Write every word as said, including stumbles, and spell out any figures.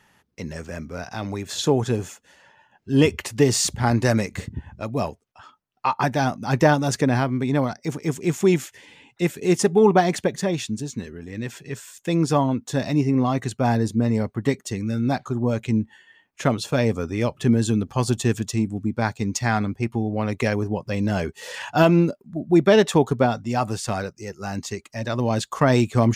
in November, and we've sort of licked this pandemic. Uh, well, I, I doubt I doubt that's going to happen. But you know what? If if if we've if it's all about expectations, isn't it? Really, and if if things aren't uh, anything like as bad as many are predicting, then that could work in Trump's favor. The optimism, the positivity will be back in town, and people will want to go with what they know. Um, we better talk about the other side of the Atlantic, and otherwise Craig, who I'm